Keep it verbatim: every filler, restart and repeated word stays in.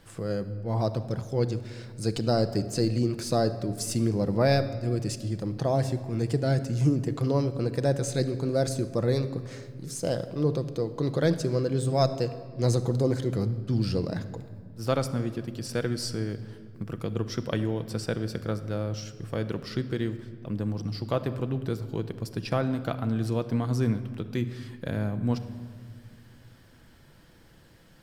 багато переходів, закидаєте цей лінк сайту в SimilarWeb, дивитесь, скільки там трафіку, накидаєте юніт економіку, накидаєте середню конверсію по ринку і все. Ну, тобто конкурентів аналізувати на закордонних ринках дуже легко. Зараз навіть є такі сервіси, наприклад, Dropship точка ай о, це сервіс якраз для Shopify дропшиперів, там, де можна шукати продукти, знаходити постачальника, аналізувати магазини. Тобто ти е, можеш